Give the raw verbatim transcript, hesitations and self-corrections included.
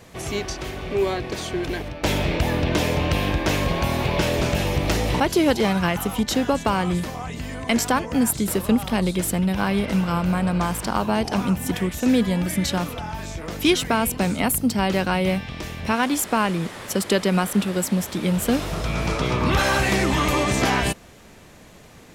Sieht nur das Schöne. Heute hört ihr ein Reisefeature über Bali. Entstanden ist diese fünfteilige Sendereihe im Rahmen meiner Masterarbeit am Institut für Medienwissenschaft. Viel Spaß beim ersten Teil der Reihe Paradies Bali. Zerstört der Massentourismus die Insel?